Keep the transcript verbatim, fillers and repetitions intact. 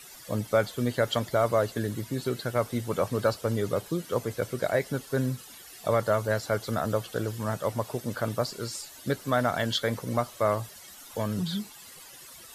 Und weil es für mich halt schon klar war, ich will in die Physiotherapie, wurde auch nur das bei mir überprüft, ob ich dafür geeignet bin. Aber da wäre es halt so eine Anlaufstelle, wo man halt auch mal gucken kann, was ist mit meiner Einschränkung machbar. Und mhm.